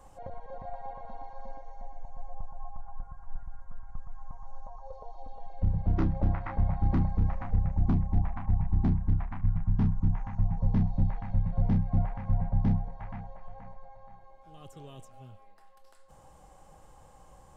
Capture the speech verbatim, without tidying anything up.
Lots and lots of fun.